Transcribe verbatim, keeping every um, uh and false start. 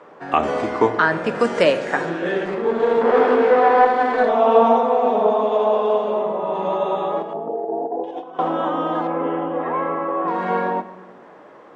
Antico. Anticoteca.